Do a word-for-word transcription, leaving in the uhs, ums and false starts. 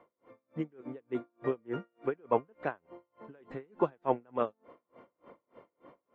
nhưng được nhận định vừa miếng với đội bóng đất Cảng. Lợi thế của Hải Phòng nằm ở